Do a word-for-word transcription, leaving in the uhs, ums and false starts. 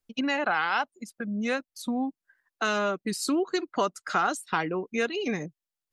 Irine Rath ist bei mir zu äh, Besuch im Podcast. Hallo Irine.